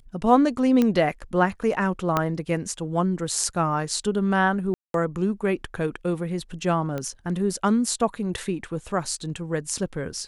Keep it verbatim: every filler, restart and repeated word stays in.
Upon the gleaming deck, blackly outlined against a wondrous sky, stood a man who wore a blue greatcoat over his pyjamas, and whose unstockinged feet were thrust into red slippers.